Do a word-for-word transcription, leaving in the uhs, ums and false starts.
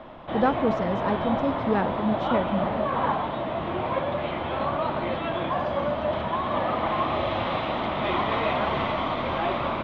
The doctor says I can take you out in a chair tomorrow.